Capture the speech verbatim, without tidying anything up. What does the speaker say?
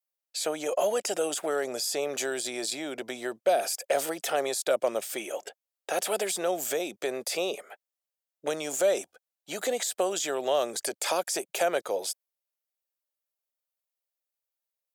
So you owe it to those wearing the same jersey as you to be your best every time you step on the field. That's why there's no vape in team. When you vape, you can expose your lungs to toxic chemicals